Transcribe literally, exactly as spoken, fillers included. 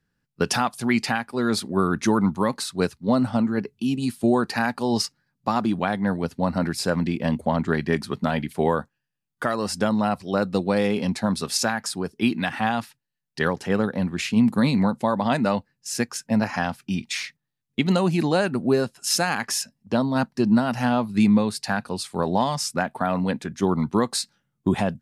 The top three tacklers were Jordan Brooks with one hundred eighty-four tackles, Bobby Wagner with one hundred seventy, and Quandre Diggs with ninety-four. Carlos Dunlap led the way in terms of sacks with eight and a half. Darrell Taylor and Rasheem Green weren't far behind, though, six and a half each. Even though he led with sacks, Dunlap did not have the most tackles for a loss. That crown went to Jordan Brooks, who had